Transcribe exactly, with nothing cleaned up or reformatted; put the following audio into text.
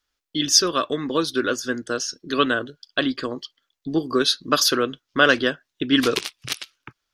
Il sort à Hombros de Las Ventas, Grenade, Alicante, Burgos, Barcelone, Malaga et Bilbao.